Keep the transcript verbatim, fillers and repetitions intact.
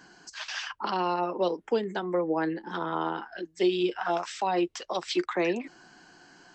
Uh, well, point number one, uh, the uh, fight of Ukraine.